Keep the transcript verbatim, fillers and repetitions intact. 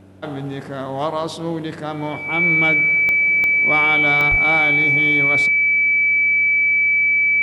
عبدك ورسولك محمد وعلى آله وسلم.